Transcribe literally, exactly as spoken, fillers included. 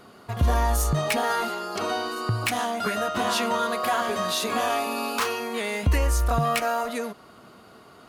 Last night, night, when I put you on a copy machine, yeah. This photo you